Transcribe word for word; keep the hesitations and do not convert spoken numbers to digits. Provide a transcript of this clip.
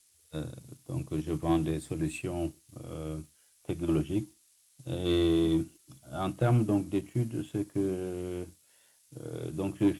Euh, donc, je vends des solutions euh, technologiques. Et en termes donc d'études, c'est que euh, donc j'ai